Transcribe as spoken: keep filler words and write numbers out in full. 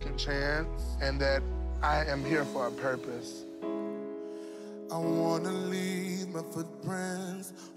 chance and that I am here for a purpose. I wanna leave my footprints